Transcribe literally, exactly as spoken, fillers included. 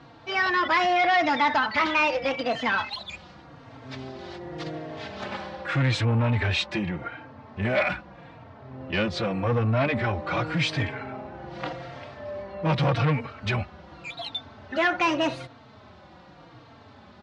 用のバイオロイドだと考えるべきでしょう。クリスも何か知っている。いや、奴はまだ何かを隠している。あとは頼む、ジョン。了解です。